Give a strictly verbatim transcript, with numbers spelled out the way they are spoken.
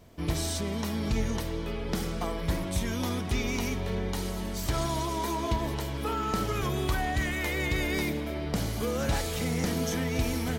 Missing you, I'm in too deep, so far away, but I can't dream